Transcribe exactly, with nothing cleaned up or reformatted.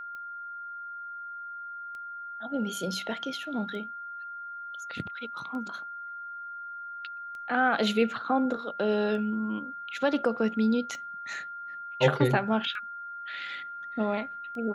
Ah oui, mais c'est une super question en vrai. Qu'est-ce que je pourrais prendre? Ah, je vais prendre, euh, tu vois, les cocottes minutes. Je Ok. crois que ça marche. Ouais.